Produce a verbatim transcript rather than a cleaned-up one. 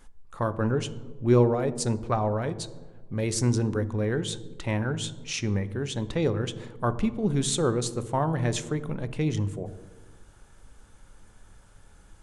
carpenters, wheelwrights and plowwrights, masons and bricklayers, tanners, shoemakers, and tailors are people whose service the farmer has frequent occasion for.